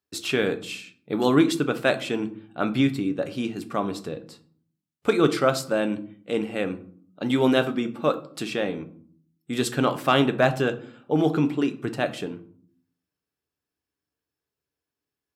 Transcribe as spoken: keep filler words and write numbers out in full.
His church. It will reach the perfection and beauty that he has promised it. Put your trust then in him, and you will never be put to shame. You just cannot find a better or more complete protection.